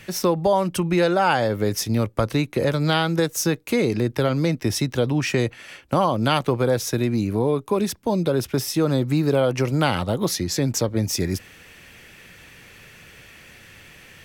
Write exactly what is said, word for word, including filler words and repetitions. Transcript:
Questo Born to be Alive, il signor Patrick Hernandez, che letteralmente si traduce, no, nato per essere vivo, corrisponde all'espressione vivere la giornata, così, senza pensieri.